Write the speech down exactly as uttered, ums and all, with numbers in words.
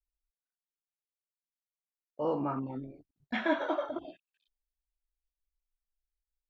Oh mamma mia.